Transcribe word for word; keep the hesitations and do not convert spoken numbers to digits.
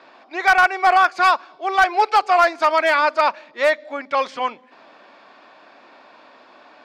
निगरानीमा राख्छ, उनलाई मुद्दा चलाइन्छ भने आज एक क्विन्टल सुन